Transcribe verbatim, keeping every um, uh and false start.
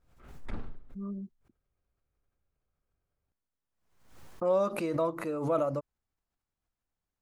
Hmm. Ok, donc euh, voilà. Donc,